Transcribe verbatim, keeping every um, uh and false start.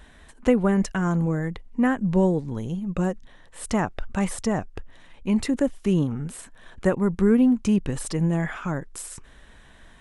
They went onward, not boldly, but step by step, into the themes that were brooding deepest in their hearts.